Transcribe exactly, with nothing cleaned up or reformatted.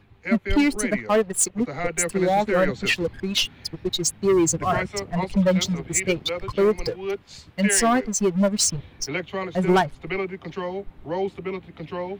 F M peers to the heart of its significance through all the artificial accretions with which his theories of art and the conventions of the stage clothed him, and saw it as he had never seen it, as life. Stability control, roll stability control,